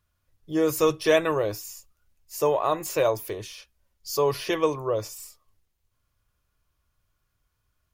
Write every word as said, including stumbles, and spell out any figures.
You're so generous, so unselfish, so chivalrous.